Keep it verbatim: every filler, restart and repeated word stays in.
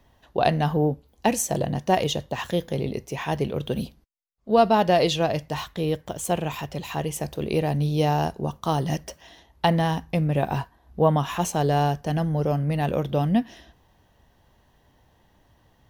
وأنه أرسل نتائج التحقيق للاتحاد الأردني. وبعد إجراء التحقيق صرحت الحارسة الإيرانية وقالت: أنا امرأة وما حصل تنمر من الأردن